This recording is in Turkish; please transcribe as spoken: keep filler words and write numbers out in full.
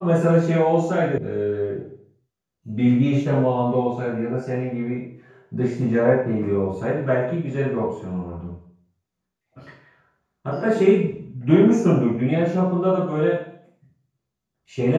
Mesela şey olsaydı, e, bilgi işlem alanında olsaydı ya da senin gibi dış ticaretle ilgili olsaydı belki güzel bir opsiyon olurdu. Hatta şey duymuşsundur, dünya çapında da böyle şeyler